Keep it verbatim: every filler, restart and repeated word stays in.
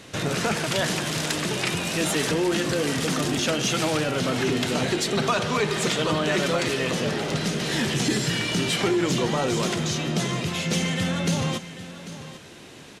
Che sei tu, io te lo dico, io non voglio arrepentirme. Yo no vergüenza. Yo no voy a repetir eso. Yo era un copado igual.